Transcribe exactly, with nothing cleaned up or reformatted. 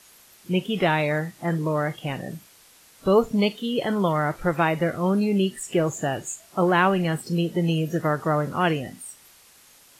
Nikki Dyer and Laura Cannon. Both Nikki and Laura provide their own unique skill sets, allowing us to meet the needs of our growing audience.